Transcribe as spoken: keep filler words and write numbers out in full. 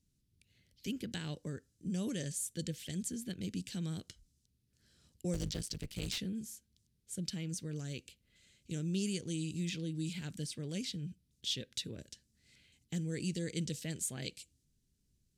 think about or notice the defenses that maybe come up or the justifications. Sometimes we're like, you know, immediately, usually we have this relationship to it. And we're either in defense like,